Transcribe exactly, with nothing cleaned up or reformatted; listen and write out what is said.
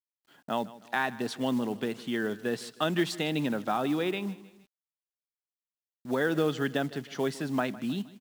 I'll add this one little bit here of this understanding and evaluating where those redemptive choices might be